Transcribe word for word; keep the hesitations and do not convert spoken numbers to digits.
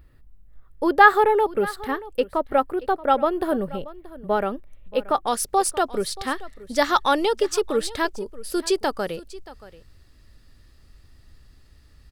ଉଦାହରଣ ପୃଷ୍ଠା ଏକ ପ୍ରକୃତ ପ୍ରବନ୍ଧ ନୁହେଁ, ବରଂ ଏକ ଅସ୍ପଷ୍ଟ ପୃଷ୍ଠା ଯାହା ଅନ୍ୟ କିଛି ପୃଷ୍ଠାକୁ ସୂଚିତ କରେ ।